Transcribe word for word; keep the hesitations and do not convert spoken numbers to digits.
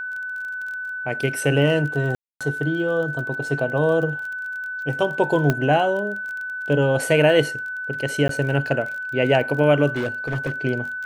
Aquí excelente. Hace frío, tampoco hace calor. Está un poco nublado, pero se agradece, porque así hace menos calor. Y allá, ¿cómo van los días? ¿Cómo está el clima?